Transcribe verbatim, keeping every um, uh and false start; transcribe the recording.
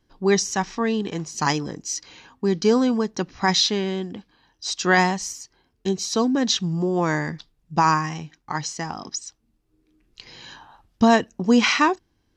we're suffering in silence. We're dealing with depression, stress, and so much more by ourselves. But we have